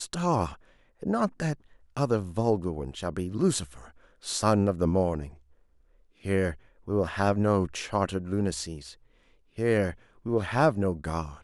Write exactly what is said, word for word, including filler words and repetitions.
star, and not that other vulgar one shall be Lucifer, son of the morning. Here we will have no chartered lunacies. Here we will have no God.